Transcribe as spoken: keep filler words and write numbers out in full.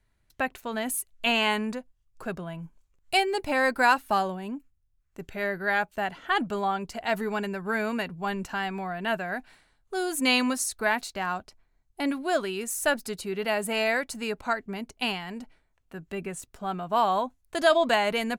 respectfulness, and quibbling. In the paragraph following, the paragraph that had belonged to everyone in the room at one time or another, Lou's name was scratched out, and Willie's substituted as heir to the apartment and, the biggest plum of all, the double bed in the